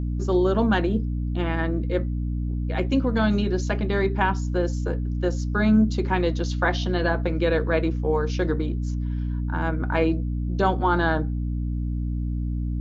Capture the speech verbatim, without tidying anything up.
is a little muddy, and if I think we're going to need a secondary pass this this spring to kind of just freshen it up and get it ready for sugar beets. Um, I don't want to